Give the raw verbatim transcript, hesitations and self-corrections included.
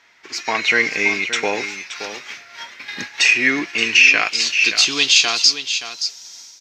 Sponsoring a twelve two inch shots. The two inch shots.